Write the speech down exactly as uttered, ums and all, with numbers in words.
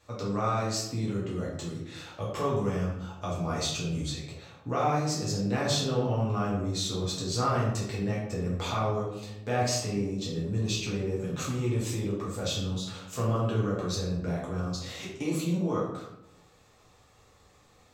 at the Rise Theater Directory, a program of Maestro Music. Rise is a national online resource designed to connect and empower backstage and administrative and creative theater professionals from underrepresented backgrounds. If you work